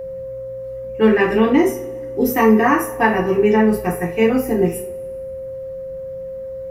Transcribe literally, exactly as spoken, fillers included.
Los ladrones usan gas para dormir a los pasajeros en el